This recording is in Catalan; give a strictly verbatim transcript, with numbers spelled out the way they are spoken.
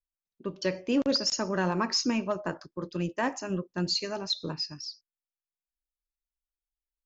L'objectiu és assegurar la màxima igualtat d'oportunitats en l'obtenció de les places.